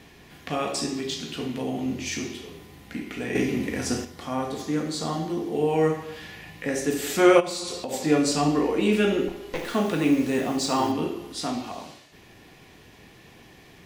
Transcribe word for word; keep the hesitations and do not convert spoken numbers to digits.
parts in which the trombone should be playing as a part of the ensemble or as the first of the ensemble or even accompanying the ensemble somehow.